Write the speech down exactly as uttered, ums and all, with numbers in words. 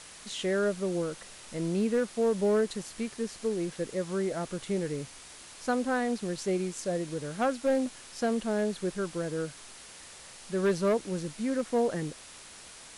share of the work, and neither forbore to speak this belief at every opportunity. Sometimes Mercedes sided with her husband, sometimes with her brother. The result was a beautiful and